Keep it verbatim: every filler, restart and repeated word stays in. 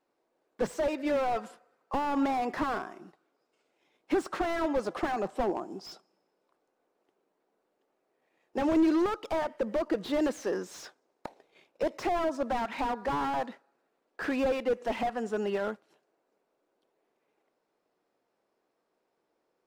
the Savior of all mankind. His crown was a crown of thorns. Now, when you look at the book of Genesis, it tells about how God created the heavens and the earth.